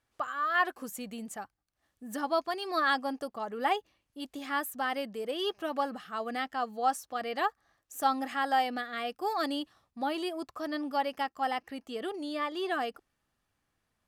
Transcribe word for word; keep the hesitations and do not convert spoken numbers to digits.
अपार खुसी दिन्छ जब पनि म आगन्तुकहरूलाई इतिहासबारे धेरै प्रबल भावनाका वश परेर सङ्ग्रहालयमा आएको अनि मैले उत्खनन गरेका कलाकृतिहरू नियालिरहेको